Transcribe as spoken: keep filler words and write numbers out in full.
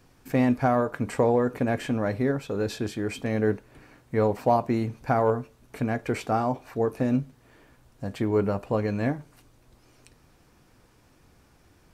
fan power controller connection right here. So this is your standard, the old floppy power connector style four pin that you would uh, plug in there.